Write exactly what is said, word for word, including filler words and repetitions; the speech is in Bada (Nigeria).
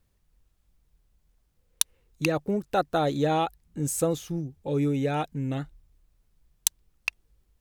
Yakung tata ya nsansu oyo ya nna.